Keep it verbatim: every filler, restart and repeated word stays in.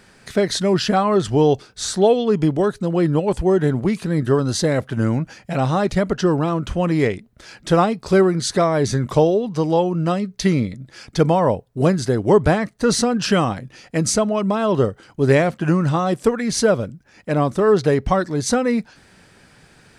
Effect snow showers will slowly be working their way northward and weakening during this afternoon, and a high temperature around twenty-eight. Tonight, clearing skies and cold, the low nineteen. Tomorrow, Wednesday, we're back to sunshine and somewhat milder with the afternoon high thirty-seven. And on Thursday, partly sunny,